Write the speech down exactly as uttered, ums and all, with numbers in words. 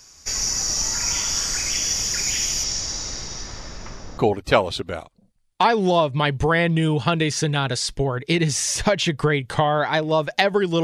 Cool to tell us about. I love my brand new Hyundai Sonata Sport. It is such a great car. I love every little